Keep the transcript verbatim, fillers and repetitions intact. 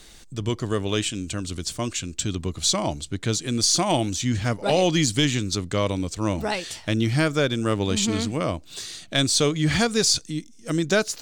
the book of Revelation in terms of its function to the book of Psalms, because in the Psalms you have right. all these visions of God on the throne, right? And you have that in Revelation mm-hmm. as well. And so you have this. I mean, that's